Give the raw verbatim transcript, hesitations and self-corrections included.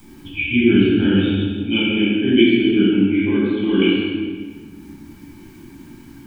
Cheever's Curse, noting a previously written short stories.